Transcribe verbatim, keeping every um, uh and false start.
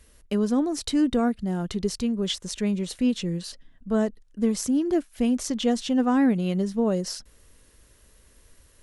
It was almost too dark now to distinguish the stranger's features, but there seemed a faint suggestion of irony in his voice.